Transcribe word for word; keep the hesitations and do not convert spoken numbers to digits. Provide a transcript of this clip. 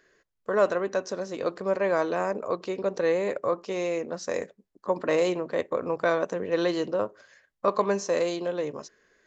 Pero la otra mitad son así, o que me regalan, o que encontré, o que, no sé, compré y nunca, nunca terminé leyendo, o comencé y no leí más.